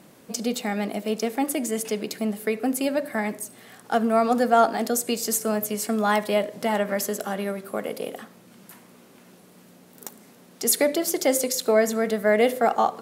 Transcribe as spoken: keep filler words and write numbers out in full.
to determine if a difference existed between the frequency of occurrence of normal developmental speech disfluencies from live data versus audio recorded data. Descriptive statistics scores were diverted for all,